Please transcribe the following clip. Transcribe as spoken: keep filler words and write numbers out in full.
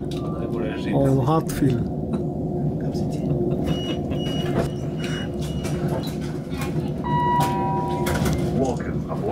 Oh, hat viel. Welcome aboard.